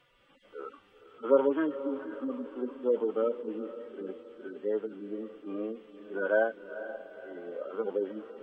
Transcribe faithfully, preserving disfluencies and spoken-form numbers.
Azərbaycan Respublikası'da devletimizin üzere Azərbaycan